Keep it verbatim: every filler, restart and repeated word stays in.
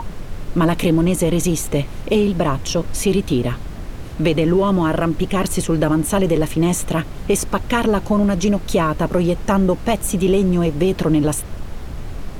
Ma la cremonese resiste e il braccio si ritira. Vede l'uomo arrampicarsi sul davanzale della finestra e spaccarla con una ginocchiata, proiettando pezzi di legno e vetro nella stanza.